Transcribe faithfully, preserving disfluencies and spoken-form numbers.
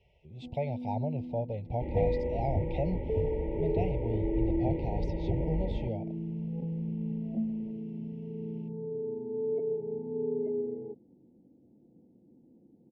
Vi springer rammerne for, hvad en podcast er og kan, men derimod en podcast, som undersøger